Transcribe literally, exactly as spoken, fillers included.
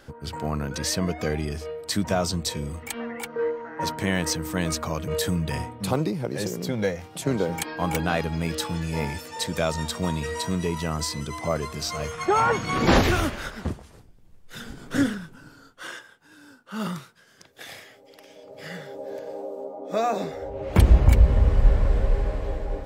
was born on December thirtieth, two thousand two. His parents and friends called him Tunde. Tunde? How do you say it? It's Tunde. Tunde. On the night of May twenty-eighth, two thousand twenty, Tunde Johnson departed this life. Oh.